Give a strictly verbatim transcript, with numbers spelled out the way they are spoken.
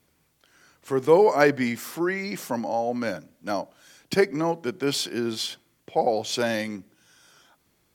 For though I be free from all men. Now, take note that this is Paul saying,